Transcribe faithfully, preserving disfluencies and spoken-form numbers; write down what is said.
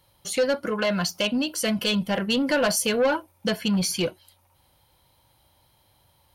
resolució de problemes tècnics en què intervinga la seua definició.